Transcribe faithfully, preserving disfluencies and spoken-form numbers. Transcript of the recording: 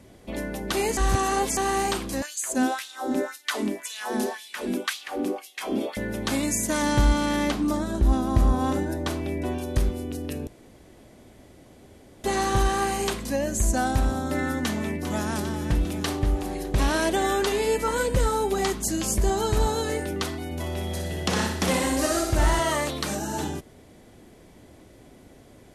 It's outside the sun. Inside my heart, like the summer cry. I don't even know where to start. I can't look back up.